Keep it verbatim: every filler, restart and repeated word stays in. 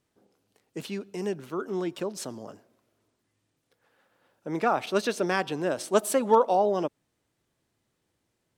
If you inadvertently killed someone. I mean, gosh, let's just imagine this. Let's say we're all on a